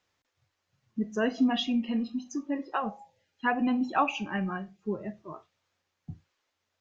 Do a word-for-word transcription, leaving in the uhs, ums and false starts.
Mit solchen Maschinen kenne ich mich zufällig aus, ich habe nämlich auch schon einmal, fuhr er fort.